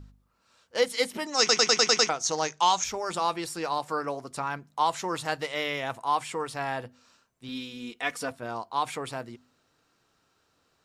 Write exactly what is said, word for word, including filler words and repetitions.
It's it's been like, like, like, like, like so like offshores obviously offer it all the time. Offshores had the A A F. Offshores had the X F L. Offshores had the